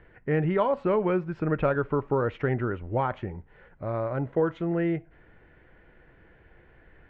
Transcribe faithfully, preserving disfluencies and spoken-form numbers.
And he also was the cinematographer for A Stranger Is Watching. Uh, unfortunately,